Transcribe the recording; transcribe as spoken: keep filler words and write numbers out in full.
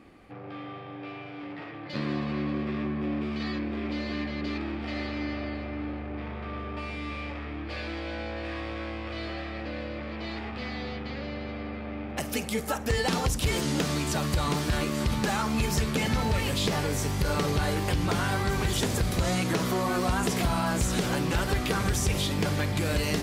I think you thought that I was kidding when we talked all night about music and the way our shadows hit the light. And my room is just a playground for a lost cause, another conversation I'm not good at.